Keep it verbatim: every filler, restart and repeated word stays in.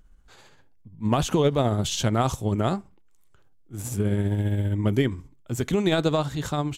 מה שקורה בשנה האחרונה, זה מדהים. אז זה כאילו נהיה הדבר הכי חם